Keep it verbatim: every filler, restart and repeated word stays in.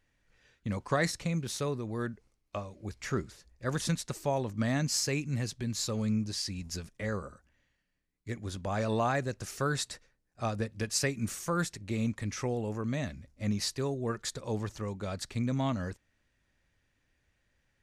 You know, Christ came to sow the word uh, with truth. Ever since the fall of man, Satan has been sowing the seeds of error. It was by a lie that the first uh, that that Satan first gained control over men, and he still works to overthrow God's kingdom on earth.